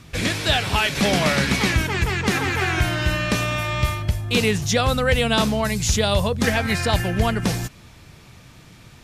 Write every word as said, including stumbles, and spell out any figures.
Hit that high porn. It is Joe on the Radio Now Morning Show. Hope you're having yourself a wonderful